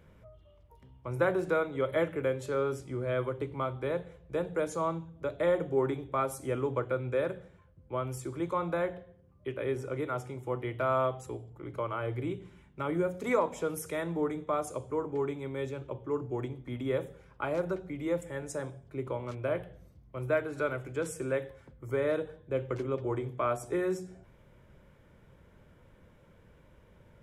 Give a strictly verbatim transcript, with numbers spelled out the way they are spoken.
Once that is done, your add credentials, you have a tick mark there. Then press on the add boarding pass yellow button there. Once you click on that, it is again asking for data. So click on I agree. Now you have three options: scan boarding pass, upload boarding image, and upload boarding P D F. I have the P D F, hence I'm clicking on that. Once that is done, I have to just select where that particular boarding pass is.